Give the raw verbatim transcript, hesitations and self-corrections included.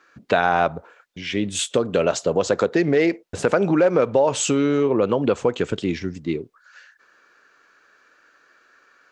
table. J'ai du stock de Last of Us à côté, mais Stéphane Goulet me bat sur le nombre de fois qu'il a fait les jeux vidéo.